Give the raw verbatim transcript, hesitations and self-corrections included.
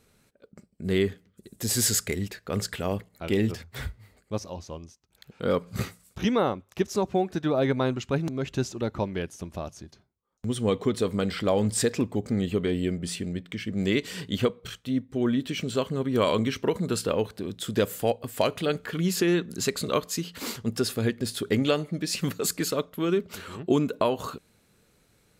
Nee, das ist das Geld, ganz klar. Also, Geld. Was auch sonst. Ja. Prima. Gibt es noch Punkte, die du allgemein besprechen möchtest oder kommen wir jetzt zum Fazit? Ich muss mal kurz auf meinen schlauen Zettel gucken. Ich habe ja hier ein bisschen mitgeschrieben. Nee, ich habe die politischen Sachen habe ich ja angesprochen, dass da auch zu der Falklandkrise sechsundachtzig und das Verhältnis zu England ein bisschen was gesagt wurde. Mhm. Und auch